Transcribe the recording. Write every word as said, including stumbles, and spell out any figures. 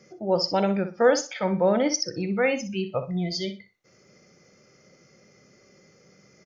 was one of the first trombonists to embrace bebop music.